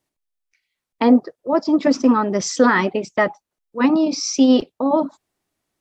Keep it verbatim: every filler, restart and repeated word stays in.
And what's interesting on this slide is that when you see all